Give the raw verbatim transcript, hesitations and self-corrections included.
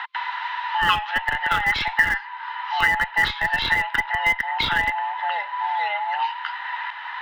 Mentre preparava sopar, l'Anna posta la sang que provoca un sang en un plor, o amor.